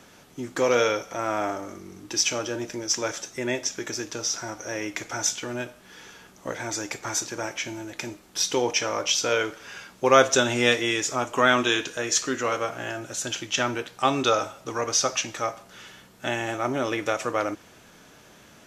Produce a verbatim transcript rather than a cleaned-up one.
You've got to um, discharge anything that's left in it, because it does have a capacitor in it, or it has a capacitive action, and it can store charge. So what I've done here is I've grounded a screwdriver and essentially jammed it under the rubber suction cup, and I'm going to leave that for about a minute.